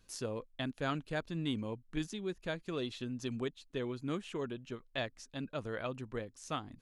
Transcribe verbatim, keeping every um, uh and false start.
so and found Captain Nemo busy with calculations in which there was no shortage of x and other algebraic signs.